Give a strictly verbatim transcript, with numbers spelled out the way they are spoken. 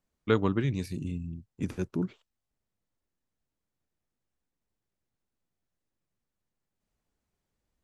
Lo de Wolverine y, así, y, y Deadpool.